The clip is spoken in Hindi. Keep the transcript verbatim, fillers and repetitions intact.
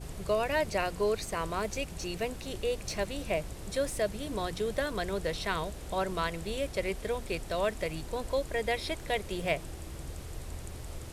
गौड़ा जागोर सामाजिक जीवन की एक छवि है जो सभी मौजूदा मनोदशाओं और मानवीय चरित्रों के तौर तरीकों को प्रदर्शित करती है।